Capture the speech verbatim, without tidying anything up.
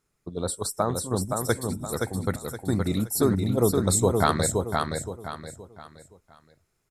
della sua stanza una busta chiusa con per indirizzo il numero della sua camera.